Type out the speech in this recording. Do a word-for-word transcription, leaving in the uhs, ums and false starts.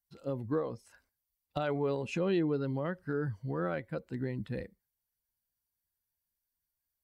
of growth. I will show you with a marker where I cut the green tape.